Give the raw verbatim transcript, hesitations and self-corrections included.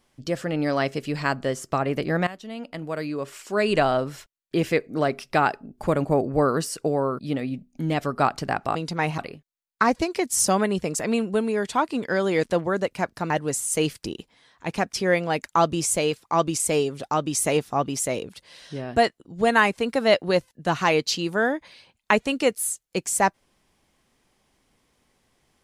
different in your life if you had this body that you're imagining? And what are you afraid of if it like got quote unquote worse, or, you know, you never got to that body? To my body. I think it's so many things. I mean, when we were talking earlier, the word that kept coming was safety. I kept hearing like, I'll be safe, I'll be saved, I'll be safe, I'll be saved. Yeah. But when I think of it with the high achiever, I think it's accept